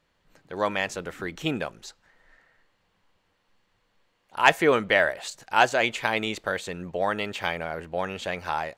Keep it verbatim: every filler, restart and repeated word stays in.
The Romance of the Three Kingdoms. I feel embarrassed. As a Chinese person born in China, I was born in Shanghai,